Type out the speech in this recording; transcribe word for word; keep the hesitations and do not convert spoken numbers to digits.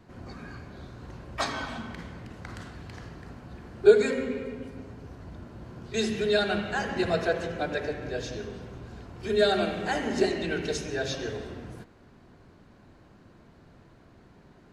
Bugün biz dünyanın en demokratik memleketinde yaşıyoruz. Dünyanın en zengin ülkesinde yaşıyoruz.